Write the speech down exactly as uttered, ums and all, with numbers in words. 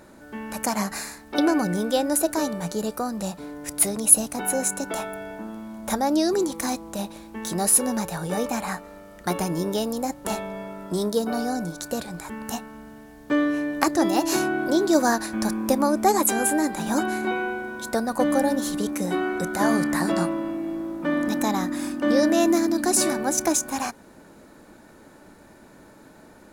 だから今も人間の世界に紛れ込んで普通に生活をしてて、たまに海に帰って気の済むまで泳いだらまた人間になって人間のように生きてるんだって。あとね、人魚はとっても歌が上手なんだよ。人の心に響く歌を歌うの。だから有名なあの歌手はもしかしたら